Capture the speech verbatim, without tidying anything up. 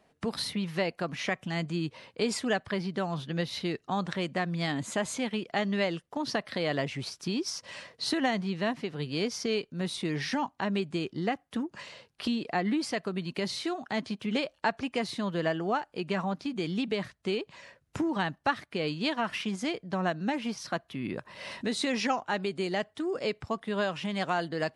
poursuivait, comme chaque lundi, et sous la présidence de M. André Damiens, sa série annuelle consacrée à la justice. Ce lundi vingt février, c'est M. Jean-Amédée Latou qui a lu sa communication intitulée « Application de la loi et garantie des libertés » pour un parquet hiérarchisé dans la magistrature. Monsieur Jean-Amédée Latou est procureur général de la